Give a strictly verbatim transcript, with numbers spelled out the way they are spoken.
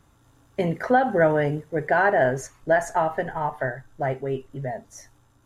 In club rowing, regattas less often offer lightweight events.